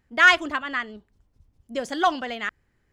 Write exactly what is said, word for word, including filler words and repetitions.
ได้คุณทัพอนันต์เดี๋ยวฉันลงไปเลยนะ